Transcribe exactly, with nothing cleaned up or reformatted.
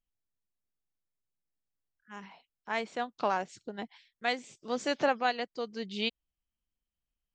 Ai, ai, esse é um clássico, né? Mas você trabalha todo dia?